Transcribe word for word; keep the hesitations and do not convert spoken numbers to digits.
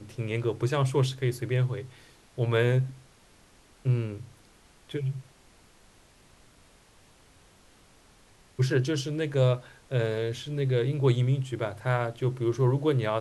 挺严格，不像硕士可以随便回。我们嗯，就是不是就是那个呃是那个英国移民局吧？他就比如说，如果你要